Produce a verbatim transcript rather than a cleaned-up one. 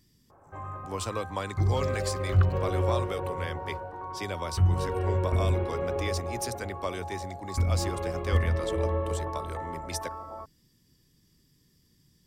Voin sanoa, että mä oon niin onneksi niin paljon valveutuneempi siinä vaiheessa, kun se rumpa alkoi. Että mä tiesin itsestäni paljon, tiesin niin niistä asioista ihan teoriatasolla tosi paljon, mistä